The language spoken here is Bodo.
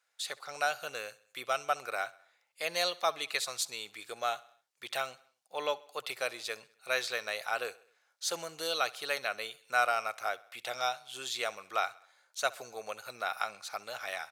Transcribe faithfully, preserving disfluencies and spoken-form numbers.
सेबखांना होनो बिबान बानग्रा एन एल पाब्लिकेशन्सनि बिगोमा बिथां अलक अधिकारीजों रायज्लायनाय आरो सोमोन्दो लाखिलायनानै नारा नाथा बिथाङा जुजियामोनब्ला जाफुंगौमोन होनना आं साननो हाया।